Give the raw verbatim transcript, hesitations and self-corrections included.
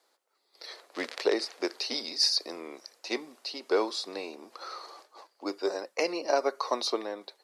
Replace the T's in Tim Tebow's name with any other consonant